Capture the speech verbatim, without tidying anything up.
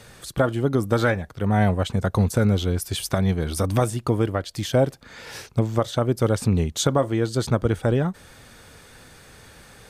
z prawdziwego zdarzenia, które mają właśnie taką cenę, że jesteś w stanie, wiesz, za dwa ziko wyrwać t-shirt, no w Warszawie coraz mniej. Trzeba wyjeżdżać na peryferia?